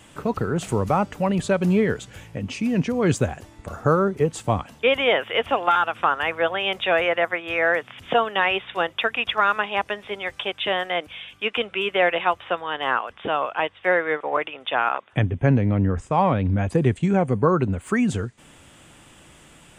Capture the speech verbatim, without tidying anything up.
cookers for about twenty-seven years, and she enjoys that. For her, it's fun. It is. It's a lot of fun. I really enjoy it every year. It's so nice when turkey drama happens in your kitchen and you can be there to help someone out. So it's a very rewarding job. And depending on your thawing method, if you have a bird in the freezer,